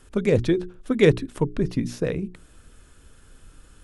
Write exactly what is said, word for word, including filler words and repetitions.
Forget it, forget it, for pity's sake.